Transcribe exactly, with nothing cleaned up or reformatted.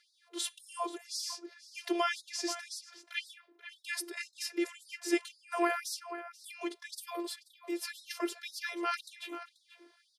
dos piores, muito mais de existência. Esse livro ia dizer que não é assim, não é assim. Muito texto falando sobre isso, se a gente for pensar em marketing.